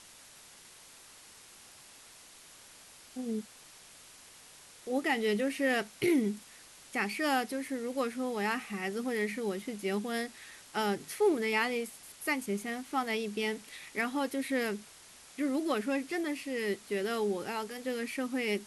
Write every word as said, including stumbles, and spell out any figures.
嗯。我感觉就是，假设就是如果说我要孩子，或者是我去结婚，呃，父母的压力暂且先放在一边。然后就是就如果说真的是觉得我要跟这个社会